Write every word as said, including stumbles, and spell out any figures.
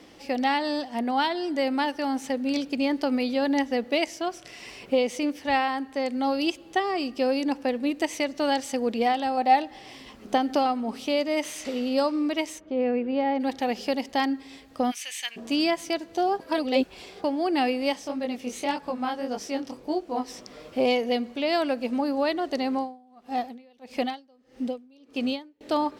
Regional anual de más de once mil quinientos millones de pesos, eh, cifra antes no vista y que hoy nos permite, cierto, dar seguridad laboral tanto a mujeres y hombres que hoy día en nuestra región están con cesantía, ¿cierto? Común, hoy día son beneficiadas con más de doscientos cupos eh, de empleo, lo que es muy bueno. Tenemos a nivel regional dos mil quinientos